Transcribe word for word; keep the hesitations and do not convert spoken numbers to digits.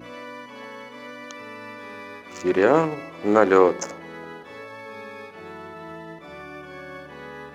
Сериал «Налет».